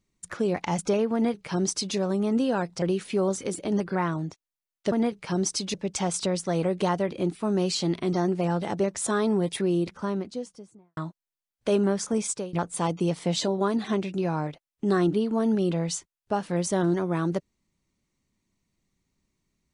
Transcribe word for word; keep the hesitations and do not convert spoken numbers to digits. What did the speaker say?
Clear as day when it comes to drilling in the Arctic. Dirty fuels is in the ground. When it comes to protesters later gathered information and unveiled a big sign which read "Climate Justice Now." They mostly stayed outside the official one hundred yard, ninety-one meters, buffer zone around the